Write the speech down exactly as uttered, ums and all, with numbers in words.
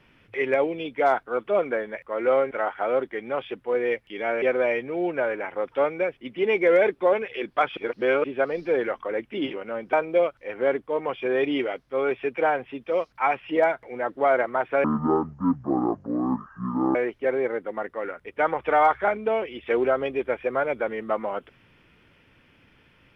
Es la única rotonda en Colón Trabajador que no se puede girar a la izquierda en una de las rotondas y tiene que ver con el paso precisamente de los colectivos, ¿no? Entrando es ver cómo se deriva todo ese tránsito hacia una cuadra más adelante para poder girar a la izquierda y retomar Colón. Estamos trabajando y seguramente esta semana también vamos a